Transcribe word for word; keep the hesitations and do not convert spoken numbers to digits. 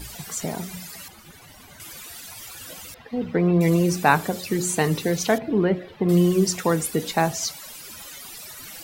Exhale. Good. Bringing your knees back up through center. Start to lift the knees towards the chest.